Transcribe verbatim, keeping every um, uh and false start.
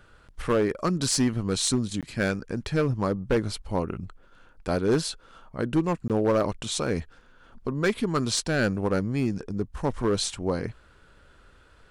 Pray undeceive him as soon as you can, and tell him I beg his pardon. That is, I do not know what I ought to say, but make him understand what I mean in the properest way.